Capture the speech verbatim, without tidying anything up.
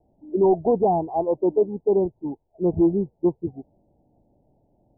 you know, go there and, and authoritatively tell them to, you know, to reach those people.